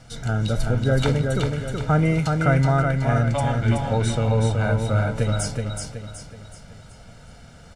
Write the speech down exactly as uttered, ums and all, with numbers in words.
And that's what we are getting to. Honey, Cayman, and we also have uh, dates.